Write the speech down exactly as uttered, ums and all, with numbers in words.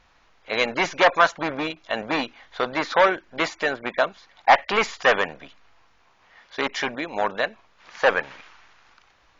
Again this gap must be B and B, so this whole distance becomes at least seven B. So it should be more than seven B.